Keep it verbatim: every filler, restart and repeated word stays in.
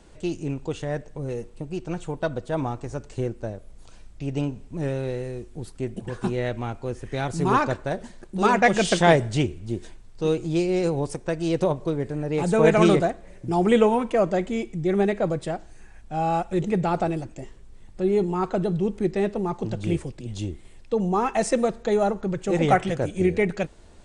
कि इनको शायद क्योंकि इतना छोटा बच्चा माँ के साथ खेलता है, टीदिंग उसकी होती है, माँ को इससे प्यार से वो करता है, तो माँ अटैक करता है शायद। जी जी, तो ये हो सकता है कि ये तो आपको वेटरनरी एक्सपर्ट ही होता है। नॉर्मली लोगों में क्या होता है कि डेढ़ महीने का बच्चा इनके दांत आने लगते हैं, तो ये माँ का जब दूध पीते हैं तो माँ को तकलीफ होती है जी, तो माँ ऐसे कई बार के बच्चों को काट लेती है, इरिटेट कर